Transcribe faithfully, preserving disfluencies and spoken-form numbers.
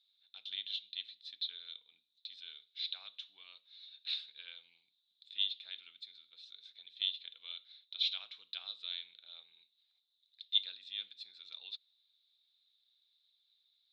athletischen Defizite und diese Statur ähm, Fähigkeit oder beziehungsweise das ist ja keine Fähigkeit, aber das Statur-Dasein ähm, egalisieren beziehungsweise aus